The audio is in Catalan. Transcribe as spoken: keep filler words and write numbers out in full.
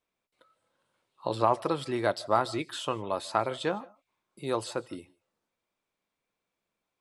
Els altres lligats bàsics són la sarja i el setí.